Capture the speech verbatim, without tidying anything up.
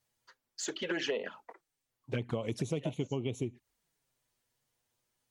ce qui le gère. D'accord, et c'est ça qui te fait progresser.